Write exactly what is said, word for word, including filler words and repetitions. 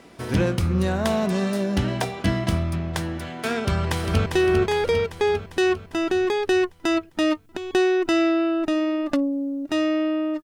drewniany.